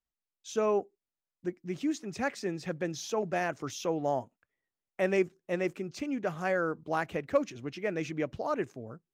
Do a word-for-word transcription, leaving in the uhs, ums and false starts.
So the, the Houston Texans have been so bad for so long, and they've and they've continued to hire black head coaches, which again they should be applauded for.